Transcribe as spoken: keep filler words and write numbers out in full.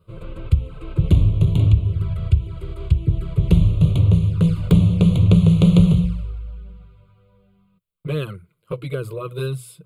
Man, hope you guys love this.